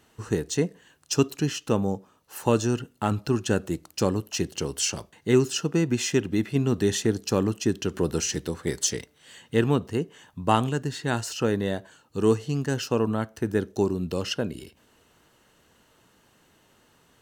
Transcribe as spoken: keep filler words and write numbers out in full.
হয়েছে ছত্রিশতম ফজর আন্তর্জাতিক চলচ্চিত্র উৎসব। এই উৎসবে বিশ্বের বিভিন্ন দেশের চলচ্চিত্র প্রদর্শিত হয়েছে। এর মধ্যে বাংলাদেশে আশ্রয় নেয়া রোহিঙ্গা শরণার্থীদের করুণ দশা নিয়ে